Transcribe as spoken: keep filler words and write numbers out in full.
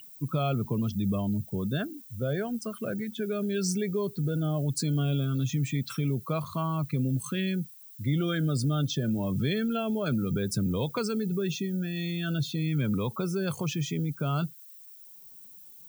קהל וכל מה שדיברנו קודם, והיום צריך להגיד שגם יש זליגות בין הערוצים האלה, אנשים שהתחילו ככה כמומחים, גילו עם הזמן שהם אוהבים לעמוד, הם לא, בעצם לא כזה מתביישים אנשים, הם לא כזה חוששים מקהל,